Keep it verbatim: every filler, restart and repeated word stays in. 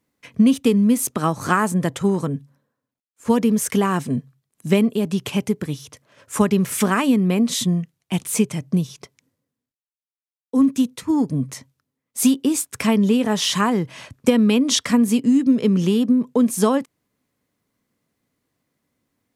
nicht den Missbrauch rasender Toren. Vor dem Sklaven, wenn er die Kette bricht, vor dem freien Menschen erzittert nicht. Und die Tugend, sie ist kein leerer Schall, der Mensch kann sie üben im Leben und soll